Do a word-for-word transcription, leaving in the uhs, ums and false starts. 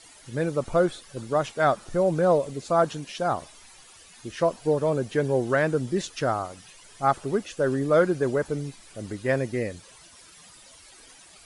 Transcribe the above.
The men of the post had rushed out pell-mell at the sergeant's shout. The shot brought on a general random discharge, after which they reloaded their weapons and began again.